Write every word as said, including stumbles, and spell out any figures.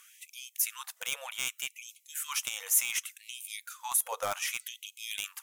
így ținut primul ei titli fost élszést, nívik, hospodar și tütigülint